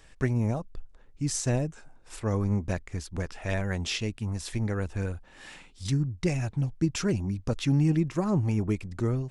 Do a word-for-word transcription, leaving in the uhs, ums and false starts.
Bringing up, he said, throwing back his wet hair and shaking his finger at her, "You dared not betray me, but you nearly drowned me, wicked girl.